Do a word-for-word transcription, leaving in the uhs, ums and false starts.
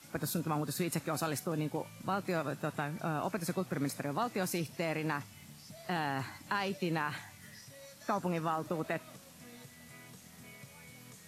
opetussuunnitelman muutos itsekin osallistuin niin kuin valtio, tota, opetus- ja kulttuuriministeriön valtiosihteerinä, ää, äitinä, kaupunginvaltuutettu.